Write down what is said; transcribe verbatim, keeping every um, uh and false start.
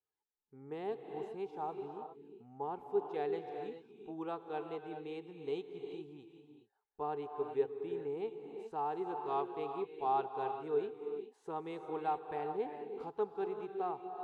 मैं कुसै शा बी मर्फ चैलेंज गी पूरा करने दी मेद नेईं कीती ही, पर इक व्यक्ति ने सारी रकावटें गी पार करदे होई समें कोला पैह्‌लें खत्म करी दित्ता।